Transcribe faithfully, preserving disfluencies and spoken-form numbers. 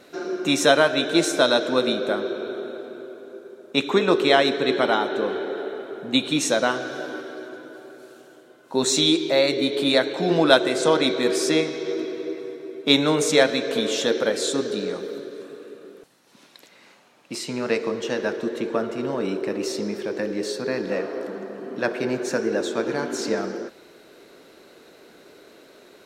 ti sarà richiesta la tua vita. E quello che hai preparato, di chi sarà? Così è di chi accumula tesori per sé e non si arricchisce presso Dio. Il Signore conceda a tutti quanti noi, carissimi fratelli e sorelle, la pienezza della sua grazia